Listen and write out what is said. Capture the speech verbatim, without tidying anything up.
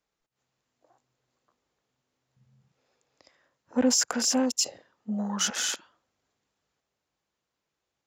рассказать можешь